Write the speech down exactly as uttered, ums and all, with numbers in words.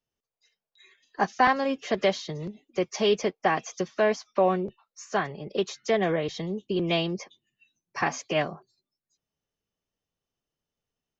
A family tradition dictated that the first-born son in each generation be named Pascal.